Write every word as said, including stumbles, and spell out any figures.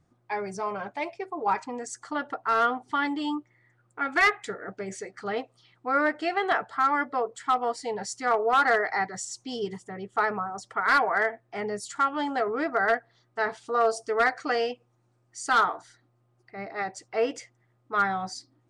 Arizona. Thank you for watching this clip on finding a vector, basically. We were given that a powerboat travels in a still water at a speed thirty-five miles per hour and is traveling the river that flows directly south, okay, at eight miles